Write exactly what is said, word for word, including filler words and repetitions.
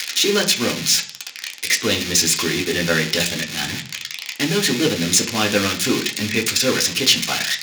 She lets rooms, explained Missus Grieve in a very definite manner, and those who live in them supply their own food and pay for service and kitchen fire.